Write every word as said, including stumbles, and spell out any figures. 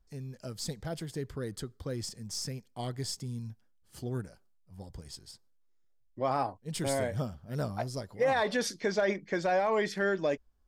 in of Saint Patrick's Day parade took place in Saint Augustine, Florida, of all places. Wow. Interesting, right. huh? I know. I was like, wow. Yeah, I just because I because I always heard like